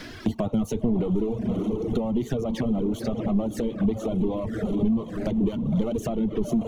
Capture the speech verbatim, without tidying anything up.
těch patnáct sekund do bodu, to rychle začalo narůstat a velice rychle bylo tak devadesát devět procent